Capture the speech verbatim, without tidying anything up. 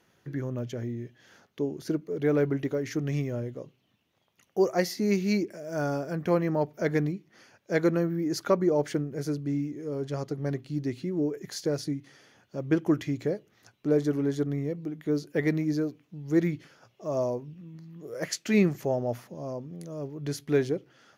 भी होना चाहिए, तो सिर्फ रिलायबिलिटी का इशू नहीं आएगा। और ऐसे ही एंटोनियम ऑफ एगनी एगोनमी, इसका भी ऑप्शन एस एस बी जहाँ तक मैंने की देखी वो एक्सटेसी बिल्कुल ठीक है, प्लेजर विलेजर नहीं है, because agony is a very extreme form of displeasure.